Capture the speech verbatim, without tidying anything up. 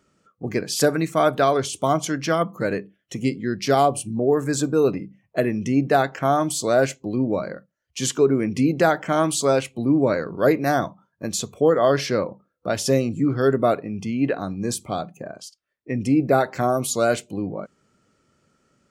We'll get a seventy-five dollars sponsored job credit to get your jobs more visibility at Indeed.com slash Blue Wire. Just go to Indeed.com slash Blue Wire right now and support our show by saying you heard about Indeed on this podcast. Indeed.com slash Blue Wire.